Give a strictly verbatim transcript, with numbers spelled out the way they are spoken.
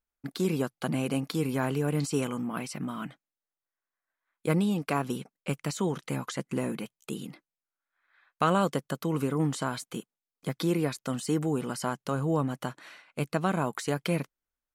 kirjoittaneiden kirjailijoiden sielunmaisemaan. Ja niin kävi, että suurteokset löydettiin. Palautetta tulvi runsaasti, ja kirjaston sivuilla saattoi huomata, että varauksia kertoi